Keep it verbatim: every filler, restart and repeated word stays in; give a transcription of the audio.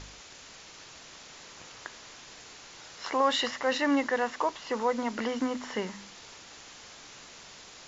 Слушай, скажи мне гороскоп сегодня, Близнецы.